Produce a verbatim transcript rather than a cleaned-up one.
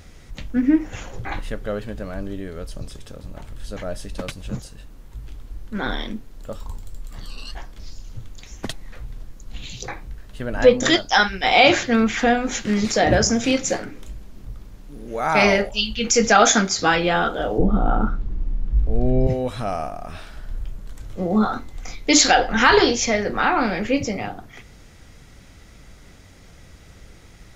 Mhm. Ich habe, glaube ich, mit dem einen Video über zwanzigtausend Abrufe. dreißigtausend schätze ich. Nein. Doch. Ich habe in einem Betritt Monat... am elften fünften zweitausendvierzehn. Wow. Okay, den gibt's jetzt auch schon zwei Jahre. Oha. Oha. Oha. Beschreibung. Hallo, ich heiße Marlon, bin vierzehn Jahre.